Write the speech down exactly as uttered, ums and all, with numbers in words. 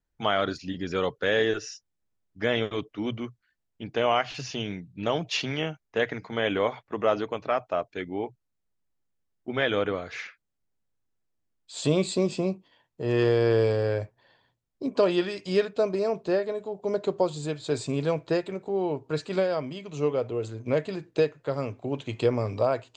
maiores ligas europeias, ganhou tudo. Então eu acho assim, não tinha técnico melhor para o Brasil contratar. Pegou o melhor, eu acho. Sim, sim, sim. É, Então, e ele, e ele também é um técnico, como é que eu posso dizer pra você assim? Ele é um técnico, parece que ele é amigo dos jogadores. Ele não é aquele técnico carrancudo que quer mandar, que